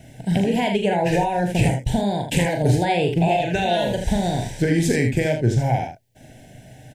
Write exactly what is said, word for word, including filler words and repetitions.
And we had to get our water from a pump, camp, like a lake. We had oh, to no. the pump. So you saying camp is hot?